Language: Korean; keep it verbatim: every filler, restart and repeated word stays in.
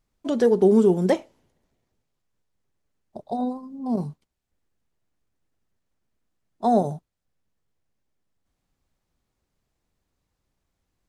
도 되고 너무 좋은데? 어, 어.